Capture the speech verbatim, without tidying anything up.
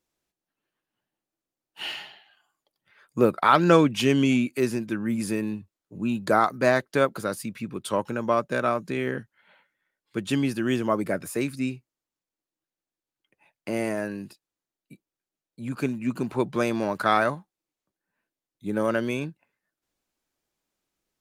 Look, I know Jimmy isn't the reason we got backed up because I see people talking about that out there. But Jimmy's the reason why we got the safety. And you can you can put blame on Kyle. You know what I mean?